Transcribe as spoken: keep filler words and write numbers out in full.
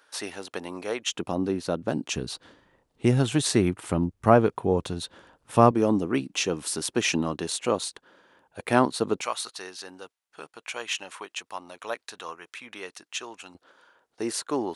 As he has been engaged upon these adventures, he has received from private quarters, far beyond the reach of suspicion or distrust, accounts of atrocities in the perpetration of which upon neglected or repudiated children these schools